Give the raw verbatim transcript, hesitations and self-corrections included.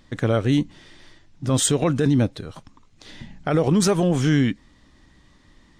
Kalari dans ce rôle d'animateur. Alors nous avons vu